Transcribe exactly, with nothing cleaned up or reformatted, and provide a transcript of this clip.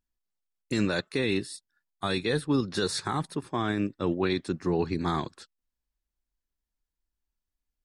In that case, I guess we'll just have to find a way to draw him out.